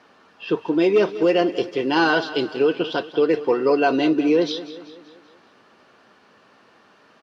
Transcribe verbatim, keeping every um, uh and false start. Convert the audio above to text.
Sus comedias fueron estrenadas, entre otros actores, por Lola Membrives.